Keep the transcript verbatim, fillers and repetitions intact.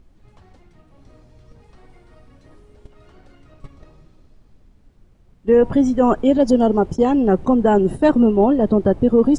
Le président Irrajon Armapian condamne fermement l'attentat terroriste